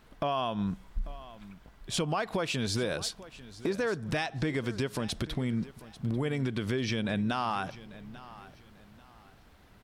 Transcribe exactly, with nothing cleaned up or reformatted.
Um, so my question is this. Is there that big of a difference between winning the division and not?